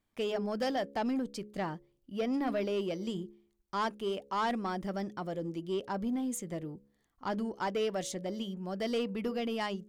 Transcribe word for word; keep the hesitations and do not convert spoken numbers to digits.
ಆಕೆಯ ಮೊದಲ ತಮಿಳು ಚಿತ್ರ ಎನ್ನವಳೇಯಲ್ಲಿ ಆಕೆ ಆರ್ ಮಾಧವನ್ ಅವರೊಂದಿಗೆ ಅಭಿನಯಿಸಿದರು, ಅದು ಅದೇ ವರ್ಷದಲ್ಲಿ ಮೊದಲೇ ಬಿಡುಗಡೆಯಾಯಿತು.